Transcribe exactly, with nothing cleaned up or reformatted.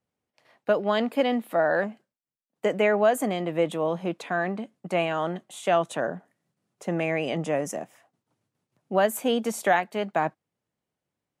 But one could infer that there was an individual who turned down shelter to Mary and Joseph. Was he distracted by